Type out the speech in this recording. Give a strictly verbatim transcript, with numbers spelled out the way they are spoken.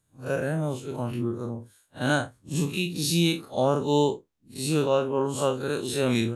है मैं उस पर कॉन्ट्रीब्यूट करूँ, है ना, जो कि किसी एक और को किसी और प्रॉब्लम सॉल्व करे उसे अमीर